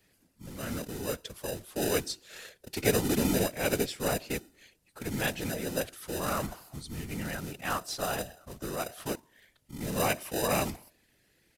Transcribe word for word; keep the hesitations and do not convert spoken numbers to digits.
the moment we work to fold forwards. But to get a little more out of this right hip, you could imagine that your left forearm was moving around the outside of the right foot, and your right forearm